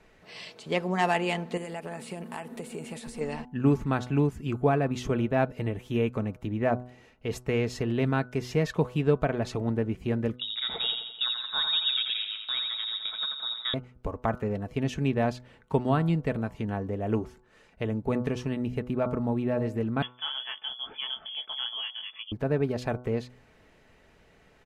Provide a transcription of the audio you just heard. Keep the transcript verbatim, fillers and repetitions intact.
Sería como una variante de la relación arte-ciencia-sociedad. Luz más luz igual a visualidad, energía y conectividad. Este es el lema que se ha escogido para la segunda edición del por parte de Naciones Unidas como Año Internacional de la Luz. El encuentro es una iniciativa promovida desde el Facultad de Bellas Artes